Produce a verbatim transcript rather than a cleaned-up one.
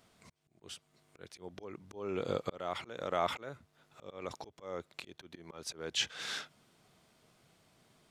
recimo bolj, bolj rahle, rahle, lahko pa kje tudi malce več